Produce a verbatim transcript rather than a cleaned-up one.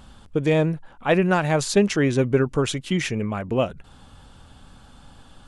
But then, I did not have centuries of bitter persecution in my blood.